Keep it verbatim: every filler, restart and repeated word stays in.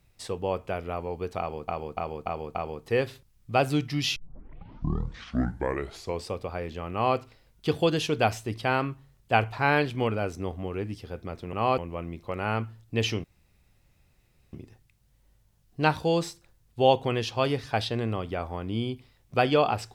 ثبات در روابط عواطف و زودجوشی بر احساسات و هیجانات که خودش رو دست کم در پنج مورد از نه موردی که خدمتتون عنوان میکنم نشون میده. نخست واکنش‌های خشن ناگهانی و یا از